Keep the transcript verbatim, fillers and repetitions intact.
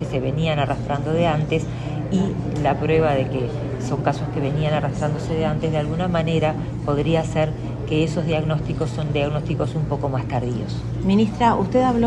que se venían arrastrando de antes, y la prueba de que son casos que venían arrastrándose de antes, de alguna manera podría ser que esos diagnósticos son diagnósticos un poco más tardíos. Ministra, usted habló